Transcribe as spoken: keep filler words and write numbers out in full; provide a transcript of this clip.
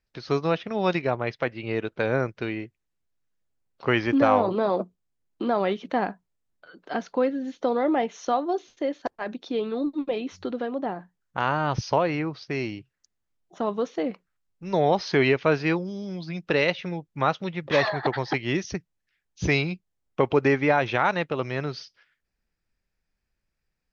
pessoas não acho que não vão ligar mais pra dinheiro tanto e coisa e Não, tal. não. Não, aí que tá. As coisas estão normais. Só você sabe que em um mês tudo vai mudar. Ah, só eu sei. Só você. Nossa, eu ia fazer uns empréstimos, máximo de empréstimo que eu conseguisse. Sim, pra eu poder viajar, né? Pelo menos